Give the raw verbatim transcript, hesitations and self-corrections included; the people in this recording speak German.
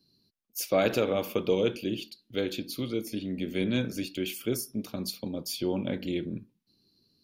Zweiterer verdeutlicht, welche zusätzlichen Gewinne sich durch Fristentransformation ergeben.